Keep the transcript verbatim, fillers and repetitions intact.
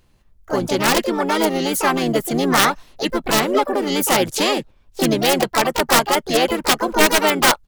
கொஞ்ச நாளைக்கு முன்னால ரிலீஸ் ஆன இந்த சினிமா இப்ப பிரைம்ல கூட ரிலீஸ் ஆயிடுச்சே. இனிமே இந்த படத்தை பார்க்க தியேட்டர் பக்கம் போக வேண்டாம்.